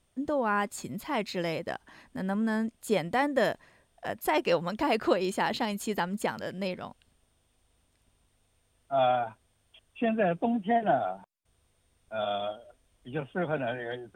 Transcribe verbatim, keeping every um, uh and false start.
豌豆啊、芹菜之类的。那能不能简单的呃再给我们概括一下上一期咱们讲的内容？呃，现在冬天呢，呃，比较适合呢这个